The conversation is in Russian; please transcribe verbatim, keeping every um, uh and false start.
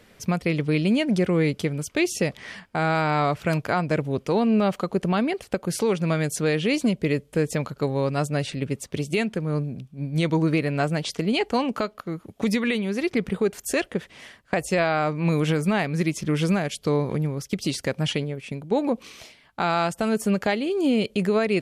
Смотрели вы или нет, герой Кевина Спейси, Фрэнк Андервуд, он в какой-то момент, в такой сложный момент своей жизни, перед тем, как его назначили вице-президентом, и он не был уверен, назначит или нет, он, как к удивлению зрителей, приходит в церковь, хотя мы уже знаем, зрители уже знают, что у него скептическое отношение очень к Богу, становится на колени и говорит: